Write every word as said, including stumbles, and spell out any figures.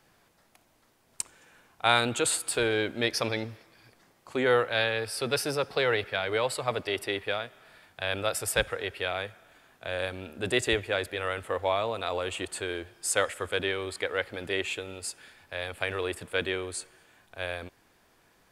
And just to make something clear, uh, so this is a player A P I. We also have a data A P I. Um, that's a separate A P I. Um, the data A P I has been around for a while, and it allows you to search for videos, get recommendations, uh, find related videos. Um,